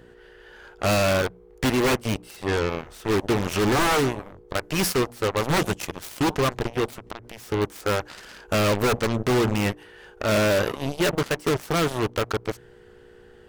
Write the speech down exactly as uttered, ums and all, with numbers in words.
э, переводить э, свой дом в жилой, прописываться, возможно, через суд вам придется прописываться э, в этом доме. Э, и я бы хотел сразу, так это